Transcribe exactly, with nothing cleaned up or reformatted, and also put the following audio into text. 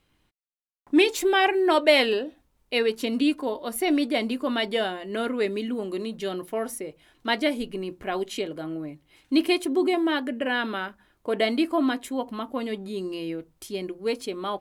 Mich mar Nobel e weche ndiko osemi jandiko ma ja Norway miluongo ni Jon Fosse ma ja higni prauchiel gang'wen nikech buge mag drama kod ndiko machuok makonyo ji ng'eyo tiend weche ma